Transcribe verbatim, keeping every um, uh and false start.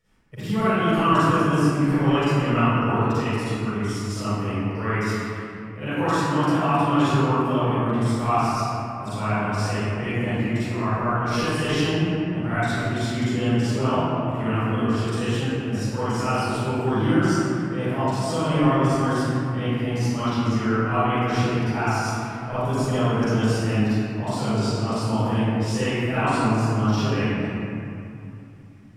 If you run an e-commerce business, you can relate to the amount of work it takes to produce something great. And of course, you want to optimize your workflow and reduce costs. That's why I want to say a big thank you to our partner, ShipStation, and perhaps introduce you to them as well. If you're not familiar with ShipStation, and supporting us for four years, they've helped so many of our listeners make things much easier, automate their shipping tasks, help them scale their business, and also, this is not a small thing, save thousands on shipping.